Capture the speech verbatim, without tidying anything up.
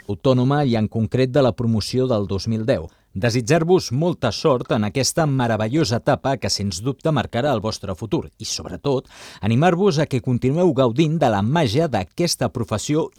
autònoma i en concret de la promoció del dos mil deu. Desitjar-vos molta sort en aquesta meravellosa etapa que sens dubte marcarà el vostre futur i, sobretot, animar-vos a que continueu gaudint de la màgia d'aquesta professió